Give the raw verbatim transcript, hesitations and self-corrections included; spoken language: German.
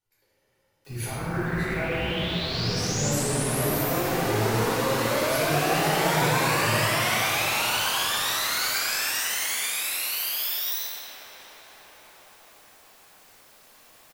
Die Fahrmöglichkeiten